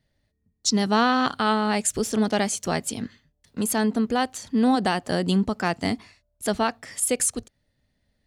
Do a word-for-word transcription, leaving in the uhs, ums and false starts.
Cineva a expus următoarea situație. Mi s-a întâmplat nu odată, din păcate, să fac sex cu